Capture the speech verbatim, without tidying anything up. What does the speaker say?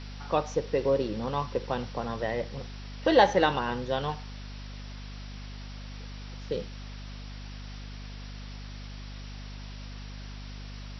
Cozzi e Pecorino, no? Che poi è un po' una ve- quella se la mangiano. Sì.